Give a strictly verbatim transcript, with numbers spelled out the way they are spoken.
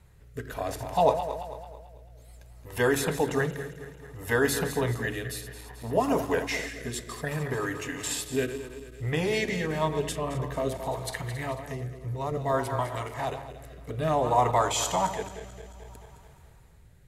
The Cosmopolitan. Very simple drink, very simple ingredients, one of which is cranberry juice that maybe around the time the Cosmopolitan's coming out, they, a lot of bars might not have had it. But now a lot of bars stock it.